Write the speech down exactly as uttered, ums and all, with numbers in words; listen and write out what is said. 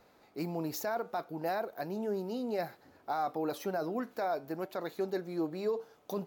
inmunizar, vacunar a niños y niñas, a población adulta de nuestra región del Biobío con